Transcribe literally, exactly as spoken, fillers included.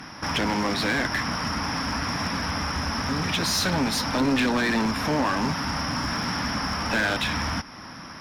Gentle mosaic. And we just sit in this undulating form that